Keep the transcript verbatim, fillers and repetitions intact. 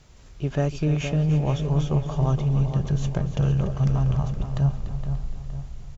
Evacuation was also coordinated to spread the load on one hospital.